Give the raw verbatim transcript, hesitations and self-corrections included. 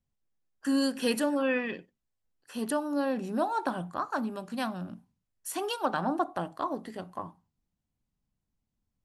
그 계정을, 계정을 유명하다 할까? 아니면 그냥 생긴 거 나만 봤다 할까? 어떻게 할까?